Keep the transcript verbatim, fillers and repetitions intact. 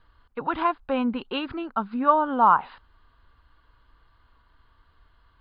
It would have been the evening of your life.